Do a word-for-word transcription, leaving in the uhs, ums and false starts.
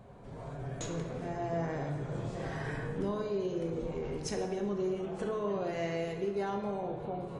Eh, noi ce l'abbiamo dentro e viviamo con